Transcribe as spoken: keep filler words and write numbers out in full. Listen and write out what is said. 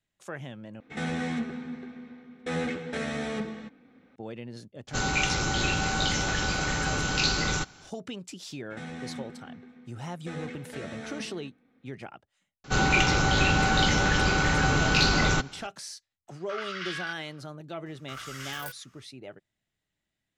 for him in a Boyd and his attorney, hoping to hear this whole time. You have your open field, and crucially, your job. And Chuck's growing designs on the governor's mansion now supersede everything.